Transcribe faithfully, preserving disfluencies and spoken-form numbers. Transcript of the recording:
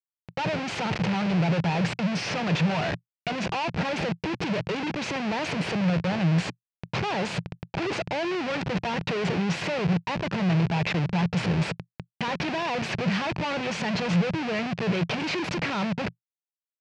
Buttery soft Italian butter bags give you so much more, and is all priced at fifty to eighty percent less than similar brands. Plus, it's only worth the factories that you save with ethical manufacturing practices. Pack your bags with high-quality essentials you'll be wearing for vacations to come.